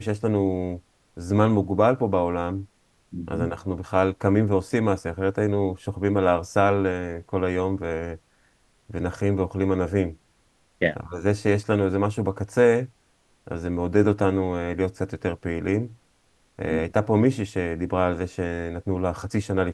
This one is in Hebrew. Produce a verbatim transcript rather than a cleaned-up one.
שיש לנו זמן מוגבל פה בעולם, אז אנחנו בכלל קמים ועושים מעשה, אחרת היינו שוכבים על הארסל כל היום ו... ונחים ואוכלים ענבים. כן. אבל זה שיש לנו איזה משהו בקצה, אז זה מעודד אותנו להיות קצת יותר פעילים. הייתה פה מישהי שדיברה על זה שנתנו לה חצי שנה